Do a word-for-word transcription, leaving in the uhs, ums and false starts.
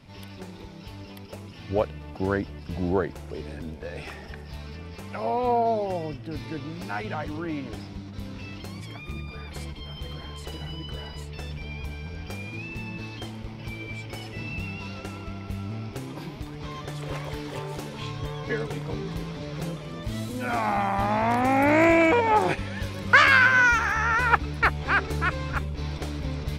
What great, great way to end the day. Oh, good, good night, Irene. He's got me in the grass. Get out of the grass. Get out of the grass. Barely going through. Ah!